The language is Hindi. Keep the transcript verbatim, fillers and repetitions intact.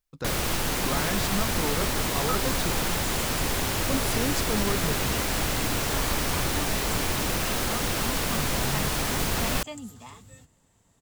क्लायंट्सना प्रोडक्ट आवडतच होतं, पण सेल्स कन्वर्ट होत नाही.